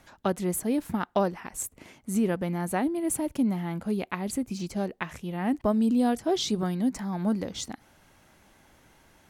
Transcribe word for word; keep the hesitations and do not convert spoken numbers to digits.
آدرس های فعال هست، زیرا به نظر می رسد که نهنگ های ارز دیجیتال اخیراً با میلیاردها شیبا اینو تعامل داشتن.